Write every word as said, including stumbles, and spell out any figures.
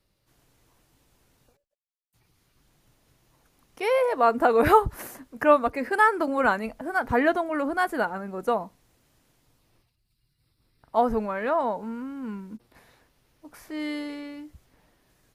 꽤 많다고요? 그럼 막 이렇게 흔한 동물은 아닌, 흔한, 반려동물로 흔하진 않은 거죠? 아, 정말요? 음, 혹시